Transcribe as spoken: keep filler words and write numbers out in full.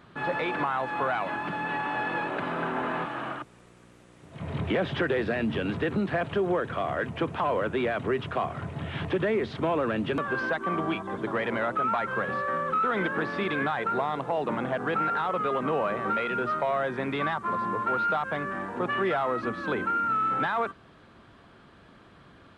to eight miles per hour. Yesterday's engines didn't have to work hard to power the average car. Today's smaller engine of the second week of the Great American Bike Race. During the preceding night, Lon Haldeman had ridden out of Illinois and made it as far as Indianapolis before stopping for three hours of sleep. Now it